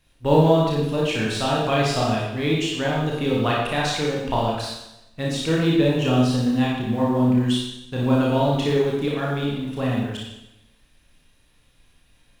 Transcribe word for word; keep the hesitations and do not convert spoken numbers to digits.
Beaumont and Fletcher side by side raged round the field like Castor and Pollux, and sturdy Ben Jonson enacted more wonders than when a volunteer with the army in Flanders.